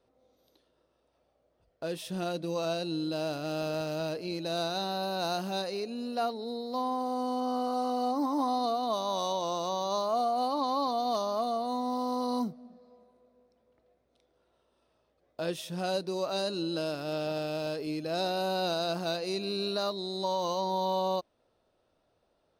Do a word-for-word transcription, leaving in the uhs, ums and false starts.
أشهد أن لا إله إلا الله أشهد أن لا إله إلا الله